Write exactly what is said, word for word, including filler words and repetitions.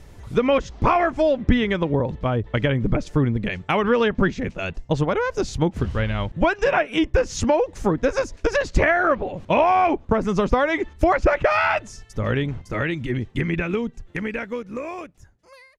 the most powerful being in the world by, by getting the best fruit in the game. I would really appreciate that. Also, why do I have the smoke fruit right now? When did I eat the smoke fruit? This is this is terrible. Oh, presents are starting. Four seconds. Starting, starting. Give me, give me the loot. Give me the good loot.